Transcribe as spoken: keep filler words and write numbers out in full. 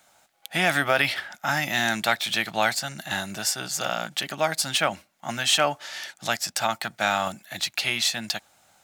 Hey everybody, I am Doctor Jacob Larson, and this is uh, Jacob Larson Show. On this show, we'd like to talk about education, technology.